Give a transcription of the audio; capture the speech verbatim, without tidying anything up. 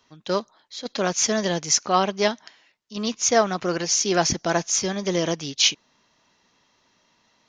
Punto, sotto l'azione della discordia, inizia una progressiva separazione delle radici.